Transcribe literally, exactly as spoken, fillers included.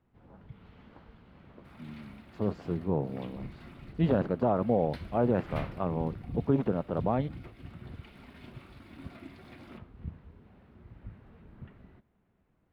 うん、それはすごい思います。いいじゃないですか。じゃあもう、あれじゃないですか。あの、送り人になったら毎日、